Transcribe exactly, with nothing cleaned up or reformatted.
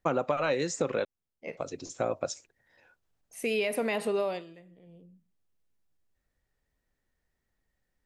Ojalá para esto, realmente Eh, fácil, estaba fácil. sí, eso me ayudó el, el-